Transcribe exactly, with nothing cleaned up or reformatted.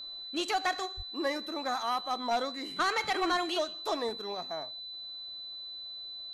नीचे उतर तू। नहीं उतरूंगा। आप आप मारोगी? हाँ मैं तेरे को मारूंगी। तो, तो नहीं उतरूंगा। हाँ